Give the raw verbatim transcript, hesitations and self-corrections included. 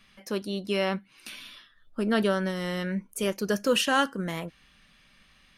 hogy így, hogy nagyon céltudatosak, meg